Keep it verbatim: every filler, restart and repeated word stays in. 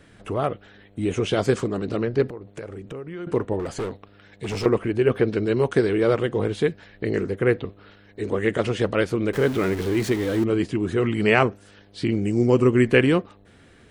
actuar, y eso se hace fundamentalmente por territorio y por población. Esos son los criterios que entendemos que debería de recogerse en el decreto. En cualquier caso, si aparece un decreto en el que se dice que hay una distribución lineal sin ningún otro criterio,